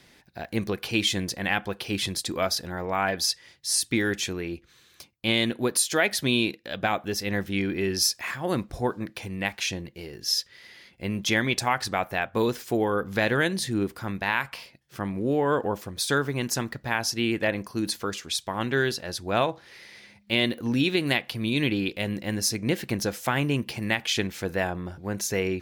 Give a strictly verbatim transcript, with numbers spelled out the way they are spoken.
uh, implications and applications to us in our lives spiritually. And what strikes me about this interview is how important connection is. And Jeremy talks about that both for veterans who have come back from war or from serving in some capacity. That includes first responders as well. And leaving that community and, and the significance of finding connection for them once they